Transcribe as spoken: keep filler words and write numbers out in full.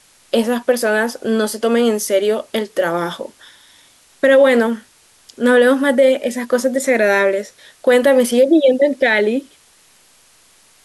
esas personas no se tomen en serio el trabajo. Pero bueno, no hablemos más de esas cosas desagradables. Cuéntame, ¿sigues viviendo en Cali?